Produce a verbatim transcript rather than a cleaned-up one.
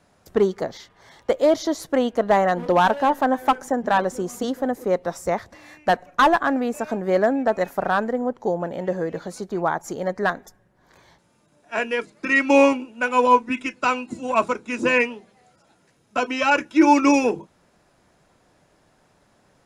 sprekers. De eerste spreker, Dairan Dwarka van de vakcentrale C zevenenveertig, zegt dat alle aanwezigen willen dat er verandering moet komen in de huidige situatie in het land. En if trimong nangawaw bikitang fu a verkiezing, dami arkiunu